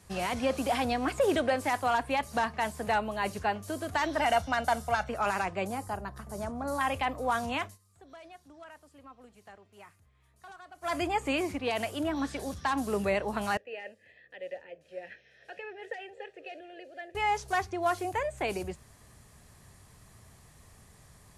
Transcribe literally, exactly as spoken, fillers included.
Ya, dia tidak hanya masih hidup dan sehat walafiat, bahkan sedang mengajukan tuntutan terhadap mantan pelatih olahraganya karena katanya melarikan uangnya sebanyak dua ratus lima puluh juta rupiah. Kalau kata pelatihnya sih, Riana ini yang masih utang belum bayar uang latihan. Ada-ada aja. Oke pemirsa, insert sekian dulu liputan V S Plus di Washington. Saya Debbie.